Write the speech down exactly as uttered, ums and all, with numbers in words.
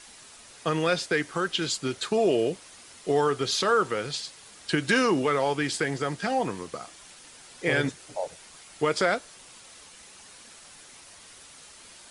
unless they purchase the tool or the service to do what all these things I'm telling them about. And what's that?